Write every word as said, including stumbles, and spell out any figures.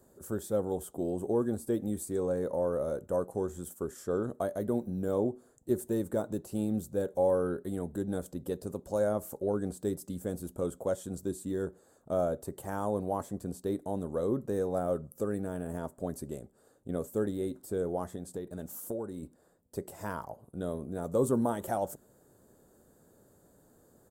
for several schools. Oregon State and U C L A are uh, dark horses for sure. I, I don't know if they've got the teams that are, you know, good enough to get to the playoff. Oregon State's defense has posed questions this year uh, to Cal and Washington State on the road. They allowed thirty-nine and a half points a game, you know, thirty-eight to Washington State and then forty to Cal. No, now those are my California.